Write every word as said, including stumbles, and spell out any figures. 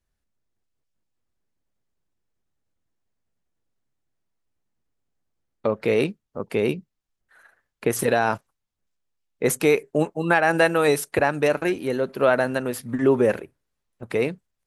Ok, ok. ¿Qué será? Es que un, un arándano es cranberry y el otro arándano es blueberry. ¿Ok?